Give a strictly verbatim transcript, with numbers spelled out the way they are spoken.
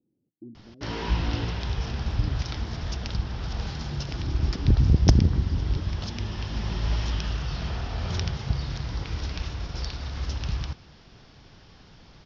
und